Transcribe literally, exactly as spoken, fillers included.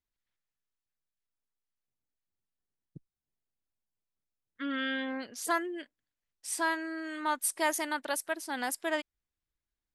Mm, son, son mods que hacen otras personas, pero